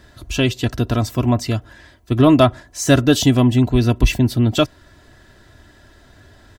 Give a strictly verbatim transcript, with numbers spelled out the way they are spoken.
przejść, jak ta transformacja wygląda. Serdecznie Wam dziękuję za poświęcony czas.